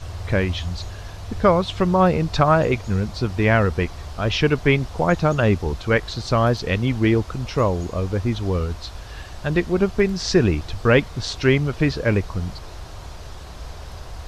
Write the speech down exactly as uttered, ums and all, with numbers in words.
occasions, because from my entire ignorance of the Arabic I should have been quite unable to exercise any real control over his words, and it would have been silly to break the stream of his eloquence